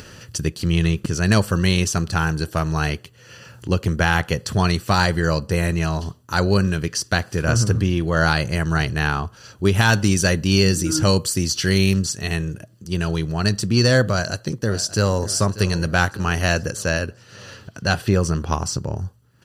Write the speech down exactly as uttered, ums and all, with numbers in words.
to the community. Because I know for me, sometimes if I'm like looking back at twenty-five-year-old Daniel, I wouldn't have expected us mm-hmm. to be where I am right now. We had these ideas, these mm-hmm. hopes, these dreams, and, you know, we wanted to be there. But I think there was still something in the back of my head that said that feels impossible.